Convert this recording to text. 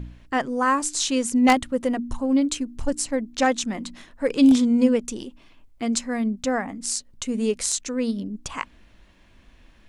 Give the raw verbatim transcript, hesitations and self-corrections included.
At last she is met with an opponent who puts her judgment, her ingenuity, and her endurance to the extreme test.